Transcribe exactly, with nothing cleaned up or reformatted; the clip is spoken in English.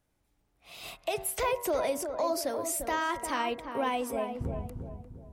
Its title is also "Startide Rising".